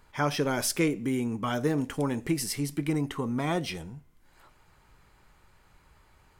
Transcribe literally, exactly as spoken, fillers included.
How should I escape being by them torn in pieces? He's beginning to imagine